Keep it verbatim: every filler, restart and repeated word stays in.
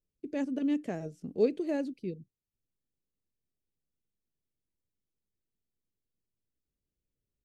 e perto da minha casa. Oito reais o quilo.